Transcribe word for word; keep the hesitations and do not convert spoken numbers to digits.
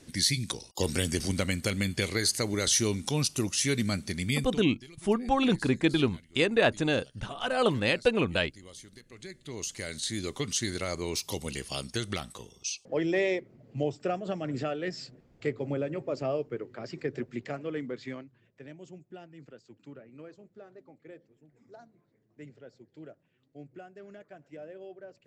veinticinco. Comprende fundamentalmente restauración, construcción y mantenimiento. ഫുട്ബോളിലും ക്രിക്കറ്റിലും എന്റെ അച്ഛന് ധാരാളം നേട്ടങ്ങളുണ്ടായി. Proyectos que han sido considerados como elefantes blancos. Hoy le mostramos a Manizales que como el año pasado, pero casi que triplicando la inversión, tenemos un plan de infraestructura y no es un plan de concreto, es un plan de infraestructura, un plan de una cantidad de obras.